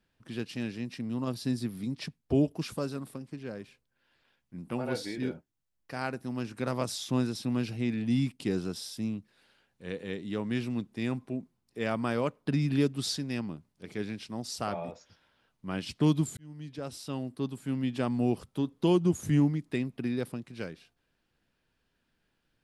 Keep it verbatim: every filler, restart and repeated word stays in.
que já tinha gente em mil novecentos e vinte e poucos fazendo funk jazz. Então Maravilha. Você, cara, tem umas gravações, assim, umas relíquias, assim, é, é, e ao mesmo tempo é a maior trilha do cinema, é que a gente não sabe. Nossa. Mas todo filme de ação, todo filme de amor, to, todo filme tem trilha funk jazz.